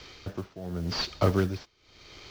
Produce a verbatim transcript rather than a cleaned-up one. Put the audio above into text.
performance over the